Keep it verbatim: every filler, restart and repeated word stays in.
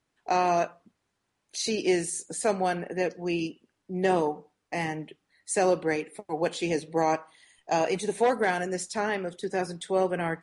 Uh, she is someone that we know and celebrate for what she has brought uh, into the foreground in this time of two thousand twelve in our